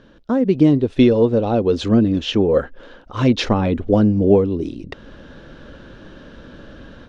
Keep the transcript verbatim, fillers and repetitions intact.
I began to feel that I was running ashore. I tried one more lead.